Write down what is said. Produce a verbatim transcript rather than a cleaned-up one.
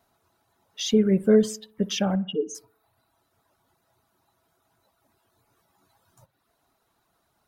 She reversed the charges.